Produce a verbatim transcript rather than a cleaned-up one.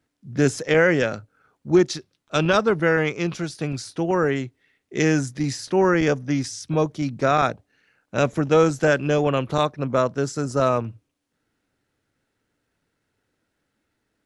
this area, which another very interesting story is the story of the smoky god. Uh, for those that know what I'm talking about, this is um,